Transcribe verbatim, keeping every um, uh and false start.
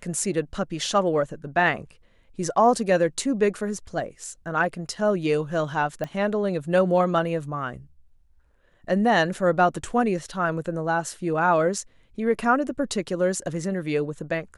conceded Puppy Shuttleworth at the bank. "He's altogether too big for his place, and I can tell you he'll have the handling of no more money of mine." And then, for about the twentieth time within the last few hours, he recounted the particulars of his interview with the bank